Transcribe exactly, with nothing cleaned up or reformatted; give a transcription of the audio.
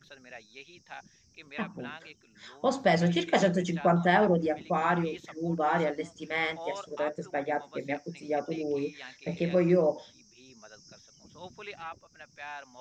maqsad मेरा यही था कि मेरा Appunto. Penang एक Ho loan speso circa free मिल जाता centocinquanta euro di क्योंकि ये acquario più सपोर्ट vari कर सकूँ allestimenti और आप assolutamente लोगों sbagliati को che mi ha बस अपनी consigliato lui, कहते हैं कि perché poi io भी मदद कर सकूँ। सो होपफुली आप अपना प्यार